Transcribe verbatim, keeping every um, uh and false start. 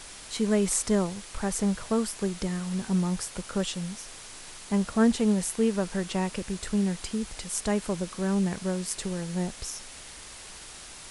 She lay still, pressing closely down amongst the cushions, and clenching the sleeve of her jacket between her teeth to stifle the groan that rose to her lips.